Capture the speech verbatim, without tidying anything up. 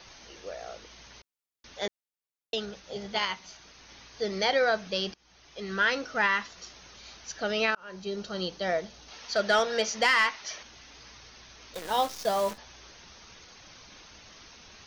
world. And the thing is that the Nether update in Minecraft is coming out on June twenty-third. So don't miss that. And also,